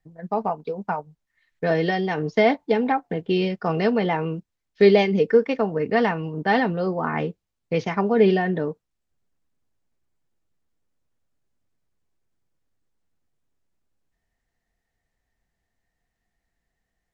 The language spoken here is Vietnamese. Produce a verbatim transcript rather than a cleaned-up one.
lên phó phòng, trưởng phòng, rồi lên làm sếp giám đốc này kia. Còn nếu mày làm freelance thì cứ cái công việc đó làm tới làm lui hoài thì sẽ không có đi lên được.